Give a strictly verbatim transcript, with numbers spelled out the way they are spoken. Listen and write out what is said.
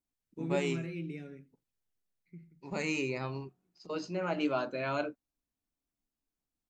वो भी भाई हमारे इंडिया में। भाई हम सोचने वाली बात है। और